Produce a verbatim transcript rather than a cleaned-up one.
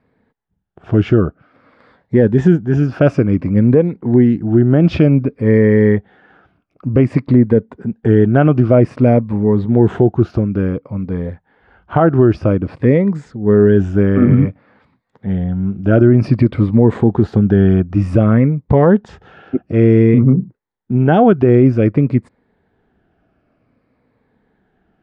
For sure. Yeah, this is this is fascinating. And then we we mentioned uh, basically that uh, Nano Device Lab was more focused on the on the hardware side of things, whereas uh, mm-hmm. um, the other institute was more focused on the design parts. Uh, mm-hmm. Nowadays, I think it's